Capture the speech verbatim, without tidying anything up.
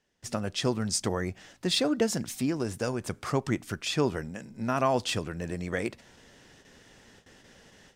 Based on a children's story, the show doesn't feel as though it's appropriate for children, not all children at any rate.